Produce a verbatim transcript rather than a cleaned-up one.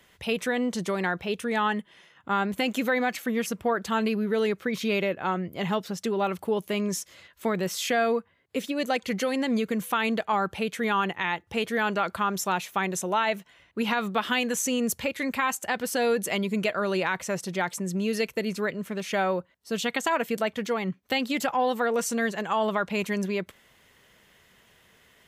patron to join our Patreon. Um, thank you very much for your support, Tandy. We really appreciate it. Um, it helps us do a lot of cool things for this show. If you would like to join them, you can find our Patreon at patreon.com slash find us alive. We have behind the scenes Patroncast episodes, and you can get early access to Jackson's music that he's written for the show. So check us out if you'd like to join. Thank you to all of our listeners and all of our patrons. We appreciate